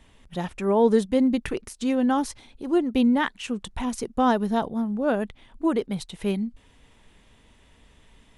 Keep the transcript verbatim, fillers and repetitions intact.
But after all there's been betwixt you and us, it wouldn't be natural to pass it by without one word, would it, Mister Finn?"